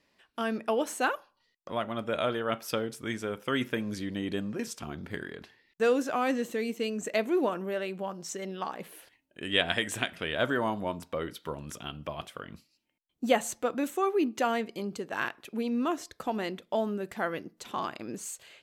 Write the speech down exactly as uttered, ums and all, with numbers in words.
I'm Åsa. Like one of the earlier episodes, these are three things you need in this time period. Those are the three things everyone really wants in life. Yeah, exactly. Everyone wants boats, bronze, and bartering. Yes, but before we dive into that, we must comment on the current times.